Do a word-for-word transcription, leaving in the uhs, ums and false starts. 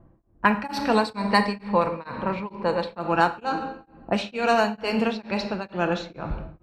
En cas que l'esmentat informe resulta desfavorable, així haurà d'entendre's aquesta declaració.